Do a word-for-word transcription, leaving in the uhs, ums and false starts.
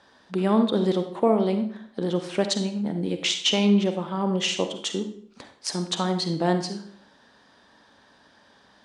Beyond a little quarrelling, a little threatening, and the exchange of a harmless shot or two, sometimes in banter,